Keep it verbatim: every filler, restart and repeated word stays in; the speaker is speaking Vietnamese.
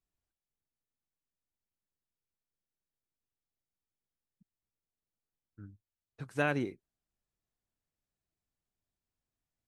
Ừ. Thực ra thì